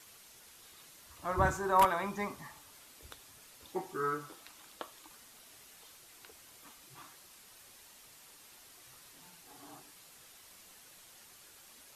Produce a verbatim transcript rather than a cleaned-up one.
Har du bare siddet og overlavet ingenting? Okay.